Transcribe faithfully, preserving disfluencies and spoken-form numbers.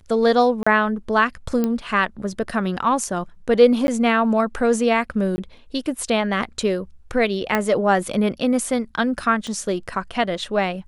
The little, round, black-plumed hat was becoming also, but in his now more prosaic mood, he could stand that too, pretty as it was in an innocent, unconsciously coquettish way.